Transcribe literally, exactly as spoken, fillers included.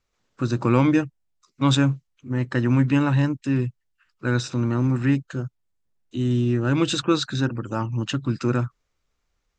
pues de Colombia. No sé, me cayó muy bien la gente, la gastronomía es muy rica y hay muchas cosas que hacer, ¿verdad? Mucha cultura.